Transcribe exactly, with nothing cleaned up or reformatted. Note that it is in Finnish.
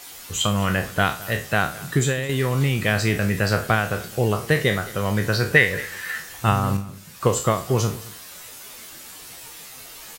kun sanoin, että, että kyse ei ole niinkään siitä, mitä sä päätät olla tekemättä, vaan mitä sä teet. Ähm, koska kun sä